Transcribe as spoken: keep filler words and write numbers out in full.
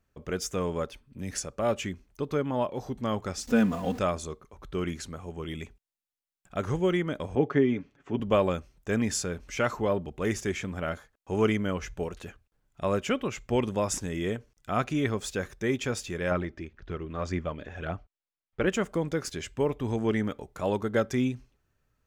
predstavovať. Nech sa páči, toto je malá ochutnávka z tém a otázok, o ktorých sme hovorili. Ak hovoríme o hokeji, futbale, tenise, šachu alebo PlayStation hrách, hovoríme o športe. Ale čo to šport vlastne je a aký je jeho vzťah k tej časti reality, ktorú nazývame hra? Prečo v kontexte športu hovoríme o Call of Duty,